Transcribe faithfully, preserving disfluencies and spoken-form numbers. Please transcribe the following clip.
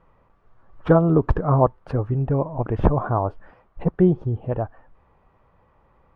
John looked out the window of the show house, happy he had a